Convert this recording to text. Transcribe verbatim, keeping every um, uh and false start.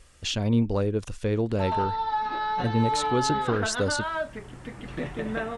the shining blade of the fatal dagger, and an exquisite verse thus